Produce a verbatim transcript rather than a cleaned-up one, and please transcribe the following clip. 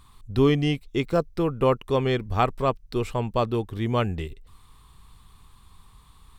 দৈনিক একাত্তর ডট কমের ভারপ্রাপ্ত সম্পাদক রিমান্ডে